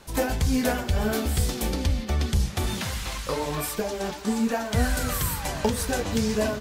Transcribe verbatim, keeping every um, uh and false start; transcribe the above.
Osterpiraas, Osterpiraas.